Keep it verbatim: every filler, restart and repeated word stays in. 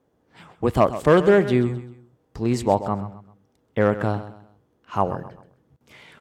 Without further ado, please welcome Erica Howard.